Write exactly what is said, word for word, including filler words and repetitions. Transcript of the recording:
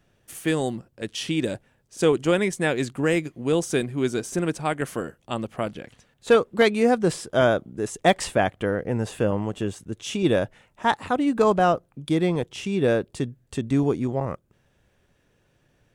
film a cheetah. So joining us now is Greg Wilson, who is a cinematographer on the project. So, Greg, you have this uh, this X factor in this film, which is the cheetah. How, how do you go about getting a cheetah to, to do what you want?